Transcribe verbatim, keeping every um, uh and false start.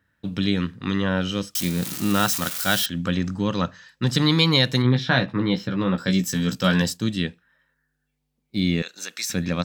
Блин, у меня жесткий насморк, кашель, болит горло. Но тем не менее, это не мешает мне все равно находиться в виртуальной студии и записывать для вас